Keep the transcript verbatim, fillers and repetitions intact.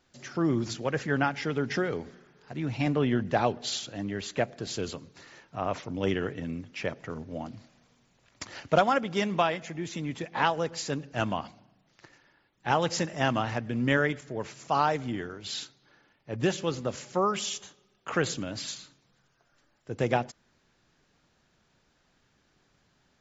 truths, what if you're not sure they're true? How do you handle your doubts and your skepticism uh, from later in chapter one? But I want to begin by introducing you to Alex and Emma. Alex and Emma had been married for five years, and this was the first Christmas that they got